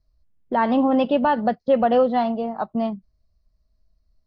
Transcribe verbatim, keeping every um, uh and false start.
Planning होने के बाद बच्चे बड़े हो जाएंगे अपने।